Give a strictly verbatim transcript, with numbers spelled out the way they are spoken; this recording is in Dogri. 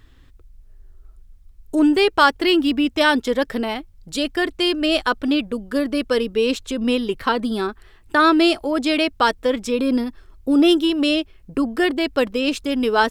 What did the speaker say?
उं'दे पात्रें गी बी ध्यान च रक्खना ऐ जेकर ते में अपने डुग्गर दे परिवेश च में लिखा दी आं तां में ओह् जेह्ड़े पात्तर जेह्ड़े न उ'नेंगी में डुग्गर दे प्रदेश दे निवासी